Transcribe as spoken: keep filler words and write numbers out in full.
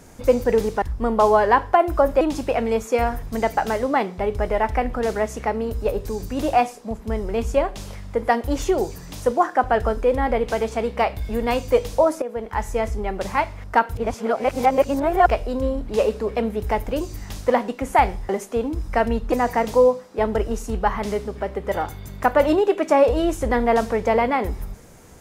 Pen Peduli membawa lapan konten. Tim G P M Malaysia mendapat makluman daripada rakan kolaborasi kami iaitu B D S Movement Malaysia tentang isu sebuah kapal kontena daripada syarikat United O tujuh Asia Sembilan Berhad. Kapal ini iaitu M V Katrin telah dikesan Palestin. Kami tina kargo yang berisi bahan letupan tentera. Kapal ini dipercayai sedang dalam perjalanan